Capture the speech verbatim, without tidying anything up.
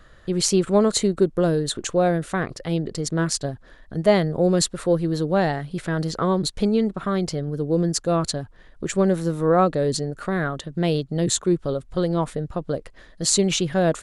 He received one or two good blows which were in fact aimed at his master, and then, almost before he was aware, he found his arms pinioned behind him with a woman's garter, which one of the viragos in the crowd had made no scruple of pulling off in public as soon as she heard